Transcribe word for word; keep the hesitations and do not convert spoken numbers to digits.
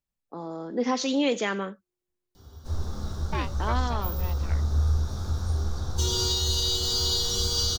呃，那他是音乐家吗？对啊。